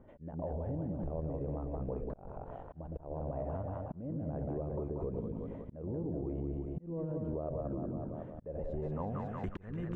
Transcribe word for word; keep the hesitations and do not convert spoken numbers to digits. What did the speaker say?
na oho hena matawa merĩ ma kũmũrĩka. Matawa maya mena rangi wa ngoikoni, naruo rũĩ nĩ rwa rangi wa blue. Ndaraca ĩno ĩkĩranĩtie